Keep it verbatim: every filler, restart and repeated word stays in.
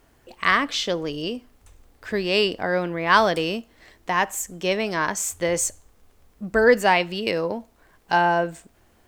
actually create our own reality, that's giving us this bird's eye view of